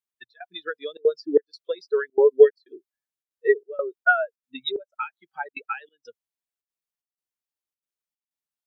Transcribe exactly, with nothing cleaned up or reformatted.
the Japanese were the only ones who were displaced during World War Two. It, well, uh, the U S occupied the islands of